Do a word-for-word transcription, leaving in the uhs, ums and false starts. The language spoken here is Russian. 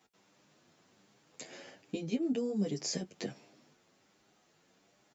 едим дома рецепты